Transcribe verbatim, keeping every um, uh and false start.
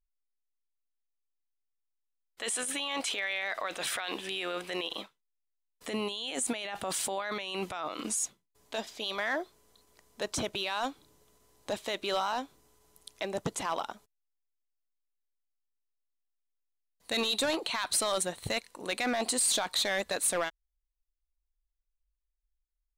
This is the anterior or the front view of the knee. The knee is made up of four main bones: the femur, the tibia, the fibula, and the patella. The knee joint capsule is a thick ligamentous structure that surrounds